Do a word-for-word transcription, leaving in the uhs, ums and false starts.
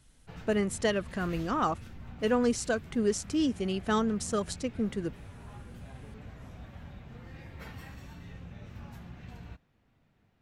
But instead of coming off, it only stuck to his teeth and he found himself sticking to the